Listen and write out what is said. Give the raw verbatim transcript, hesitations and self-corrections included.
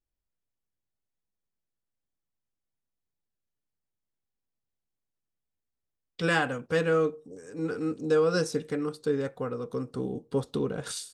Claro, pero eh, n- n- debo decir que no estoy de acuerdo con tu postura.